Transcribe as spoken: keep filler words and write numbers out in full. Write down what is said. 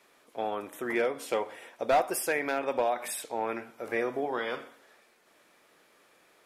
on three point oh, so about the same out of the box on available RAM.